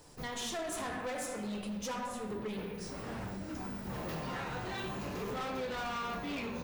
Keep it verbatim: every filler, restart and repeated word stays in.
Now show us how gracefully you can jump through the rings. Formula B.